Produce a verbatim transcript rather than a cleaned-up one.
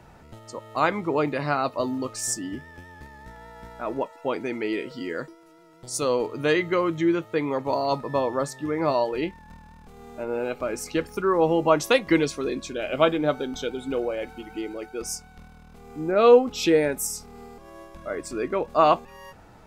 So I'm going to have a look-see at what point they made it here. So they go do the thingamabob about rescuing Holly. And then if I skip through a whole bunch, thank goodness for the internet. If I didn't have the internet, there's no way I'd beat a game like this. No chance. Alright, so they go up.